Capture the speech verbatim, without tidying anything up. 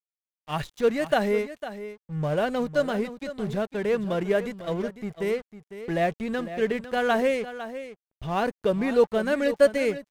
आश्चर्यच आहे, मला नव्हतं माहित की तुझ्याकडे मर्यादित आवृत्तीचे प्लॅटिनम क्रेडिट कार्ड आहे. फार कमी लोकांना मिळतं ते.